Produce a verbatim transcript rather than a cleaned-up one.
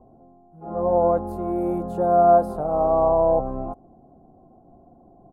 Lord, teach us how